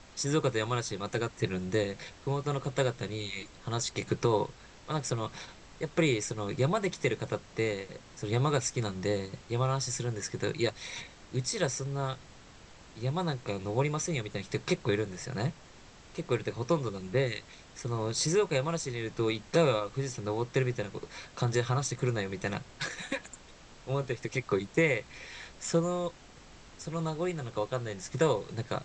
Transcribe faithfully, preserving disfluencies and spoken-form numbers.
静岡と山梨にまたがってるんで、ふもとの方々に話聞くと、まあ、なんかその、やっぱりその山で来てる方って、その山が好きなんで、山の話するんですけど、いや、うちらそんな山なんか登りませんよみたいな人結構いるんですよね。結構いるってほとんどなんで、その静岡山梨にいると一回は富士山登ってるみたいなこと感じで話してくるなよみたいな思ってる人結構いて、その、その名残なのかわかんないんですけど、なんか